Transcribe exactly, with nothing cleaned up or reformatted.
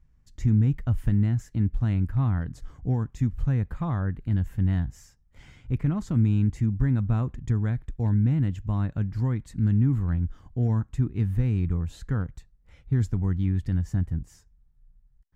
to make a finesse in playing cards, or to play a card in a finesse. It can also mean to bring about, direct, or manage by adroit maneuvering, or to evade or skirt. Here's the word used in a sentence.